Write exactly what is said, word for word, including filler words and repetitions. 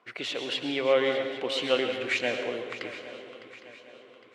Vždycky se usmívali, posílali vzdušné polibky.